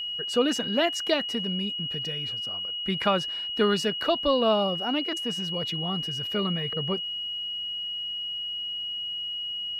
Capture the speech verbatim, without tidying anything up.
So listen, let's get to the meat and potatoes of it, because there was a couple of, and I guess this is what you want as a filmmaker, but